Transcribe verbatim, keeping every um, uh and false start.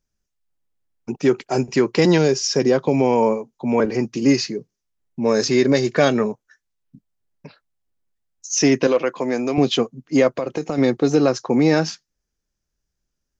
Antio- antioqueño es- sería como, como el gentilicio, como decir mexicano. Sí, te lo recomiendo mucho. Y aparte también pues de las comidas,